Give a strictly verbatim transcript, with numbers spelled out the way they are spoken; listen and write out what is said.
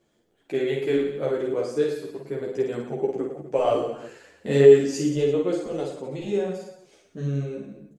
Qué bien que averiguaste esto porque me tenía un poco preocupado. Eh, siguiendo pues con las comidas, mm,